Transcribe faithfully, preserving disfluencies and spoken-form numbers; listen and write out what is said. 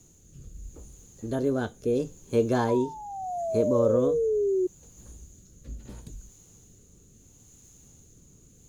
dari wake hegai heboro